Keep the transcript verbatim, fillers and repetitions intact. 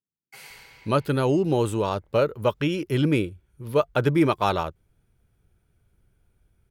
متنوع موضوعات پر وقیع علمی و ادبی مقالات